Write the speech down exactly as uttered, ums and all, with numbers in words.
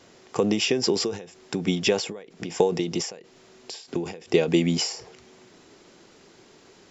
conditions also have to be just right before they decide to have their babies.